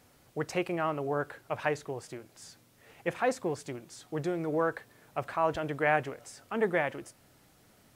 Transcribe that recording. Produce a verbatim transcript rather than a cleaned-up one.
were taking on the work of high school students, if high school students were doing the work of college undergraduates, undergraduates